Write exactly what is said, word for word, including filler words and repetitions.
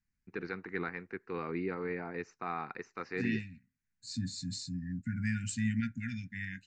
Interesante que la gente todavía vea esta, esta serie. Sí, sí, sí, sí, Perdido, sí, yo me acuerdo que aquí